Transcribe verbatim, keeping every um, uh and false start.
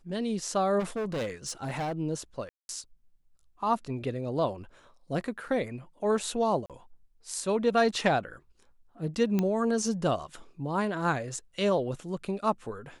Many sorrowful days I had in this place, often getting alone, like a crane or a swallow. So did I chatter. I did mourn as a dove, mine eyes ail with looking upward.